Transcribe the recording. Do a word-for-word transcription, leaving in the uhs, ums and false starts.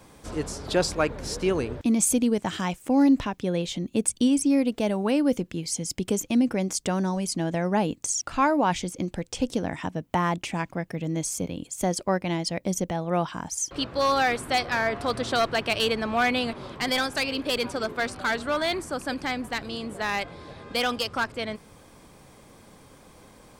It's just like stealing. In a city with a high foreign population, it's easier to get away with abuses because immigrants don't always know their rights. Car washes in particular have a bad track record in this city, says organizer Isabel Rojas. People are set, are told to show up like at eight in the morning, and they don't start getting paid until the first cars roll in, so sometimes that means that they don't get clocked in. And